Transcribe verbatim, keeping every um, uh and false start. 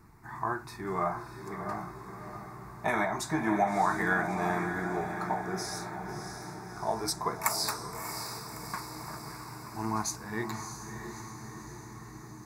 Hard to, uh, figure out. Anyway, I'm just gonna do one more here, and then we will call this, call this quits. One last egg.